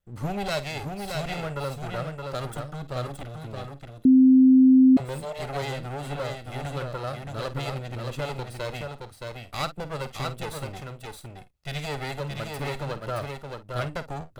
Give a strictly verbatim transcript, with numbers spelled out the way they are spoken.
భూమిలాగే సూర్యమండలం కూడా తన చుట్టూ తాను తిరుగుతుంది. ఇరవై ఐదు రోజుల ఏడు గంటల నలభై ఎనిమిది నిమిషాలకు ఒకసారి ఆత్మ ప్రదక్షిణం చేస్తుంది. తిరిగే వేగం గంటకు